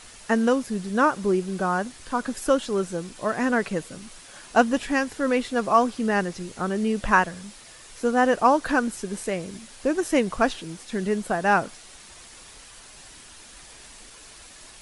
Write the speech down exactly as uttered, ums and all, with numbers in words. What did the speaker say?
And those who do not believe in God talk of socialism or anarchism, of the transformation of all humanity on a new pattern, so that it all comes to the same. They're the same questions turned inside out.